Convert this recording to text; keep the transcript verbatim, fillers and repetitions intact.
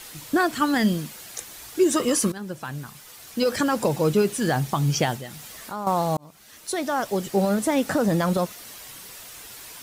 那他们，例如说有什么样的烦恼？你有看到狗狗就会自然放下这样？哦，最大我我们在课程当中